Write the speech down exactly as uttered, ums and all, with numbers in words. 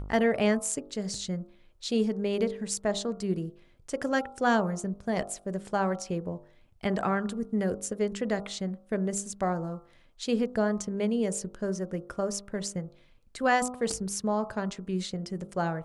At her aunt's suggestion, she had made it her special duty to collect flowers and plants for the flower table, and armed with notes of introduction from Missus Barlow, she had gone to many a supposedly close person to ask for some small contribution to the flower